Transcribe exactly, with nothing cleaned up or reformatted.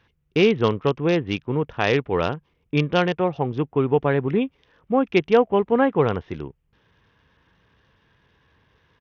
এই যন্ত্ৰটোৱে যিকোনো ঠাইৰ পৰা ইণ্টাৰনেটৰ সংযোগ কৰিব পাৰে বুলি মই কেতিয়াও কল্পনাই কৰা নাছিলো।